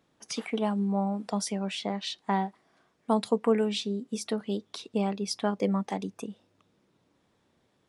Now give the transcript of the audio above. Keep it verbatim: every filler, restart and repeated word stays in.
Particulièrement dans ses recherches à l'anthropologie historique et à l'histoire des mentalités.